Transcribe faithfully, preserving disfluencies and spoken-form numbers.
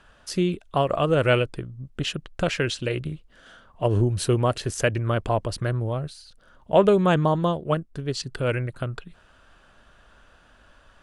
See our other relative, Bishop Tusher's lady, of whom so much is said in my papa's memoirs, although my mamma went to visit her in the country.